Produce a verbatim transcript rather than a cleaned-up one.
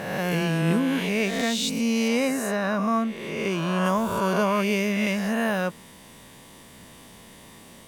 ای نوح کشتی زمان، ای ناخدای مهربان.